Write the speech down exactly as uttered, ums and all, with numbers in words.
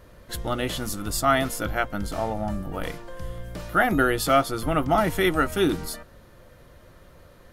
explanations of the science that happens all along the way. Cranberry sauce is one of my favorite foods.